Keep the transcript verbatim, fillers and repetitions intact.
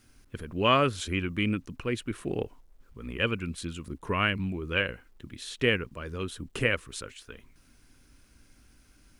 If it was, he'd have been at the place before, when the evidences of the crime were there to be stared at by those who care for such things.